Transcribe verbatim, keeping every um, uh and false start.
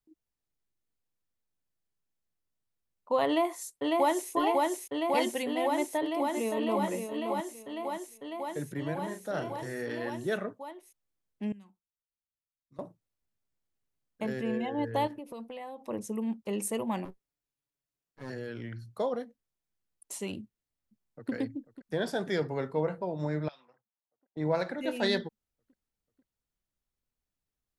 ¿Cuál es, cuál fue cuál el primer metal que creó el hombre? El primer metal, eh, el hierro, No. ¿no? El primer Eh, metal que fue empleado por el ser, hum- el ser humano. el cobre, Sí. ok. Tiene sentido porque el cobre es como muy blando. Igual creo que fallé. Sí.